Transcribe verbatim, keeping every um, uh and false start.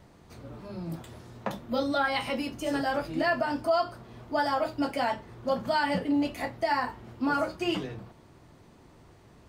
والله يا حبيبتي انا لا رحت لا بانكوك ولا رحت مكان، والظاهر انك حتى ما رحتي.